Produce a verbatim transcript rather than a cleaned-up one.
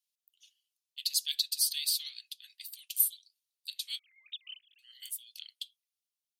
It is better to stay silent and be thought a fool than to open and remove all doubt.